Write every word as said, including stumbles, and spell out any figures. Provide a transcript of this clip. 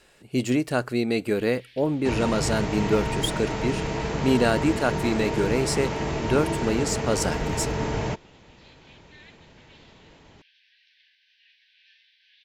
Hicri takvime göre on bir Ramazan bin dört yüz kırk bir, miladi takvime göre ise dört Mayıs Pazartesi.